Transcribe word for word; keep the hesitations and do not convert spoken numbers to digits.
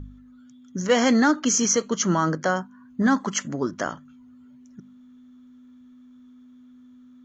वह न किसी से कुछ मांगता न कुछ बोलता।